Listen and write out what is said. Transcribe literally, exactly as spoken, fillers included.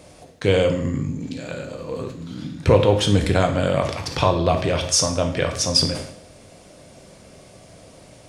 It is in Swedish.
Och eh, pratar också mycket det här med att, att palla piazzan, den piazzan som är